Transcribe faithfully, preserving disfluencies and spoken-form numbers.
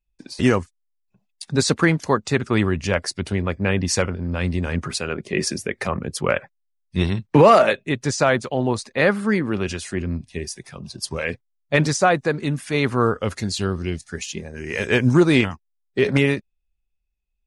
you know, the Supreme Court typically rejects between like ninety-seven and ninety-nine percent of the cases that come its way. Mm-hmm. But it decides almost every religious freedom case that comes its way and decides them in favor of conservative Christianity. And, and really, yeah. I mean, it,